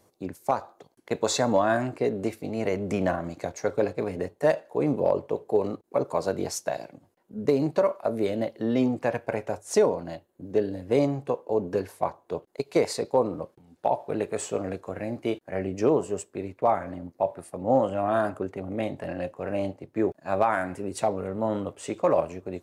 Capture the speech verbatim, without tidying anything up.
il fatto che possiamo anche definire dinamica, cioè quella che vede te coinvolto con qualcosa di esterno. Dentro avviene l'interpretazione dell'evento o del fatto e che secondo un po' quelle che sono le correnti religiose o spirituali, un po' più famose anche ultimamente nelle correnti più avanti, diciamo, del mondo psicologico, di